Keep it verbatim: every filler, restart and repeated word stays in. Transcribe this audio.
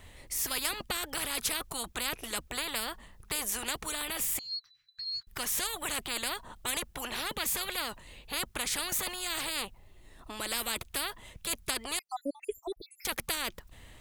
स्वयंपाकघराच्या कोपऱ्यात लपलेलं ते जुनं पुराणं कसं उघडं केलं आणि पुन्हा बसवलं हे प्रशंसनीय आहे. मला वाटतं की तज्ज्ञ शकतात.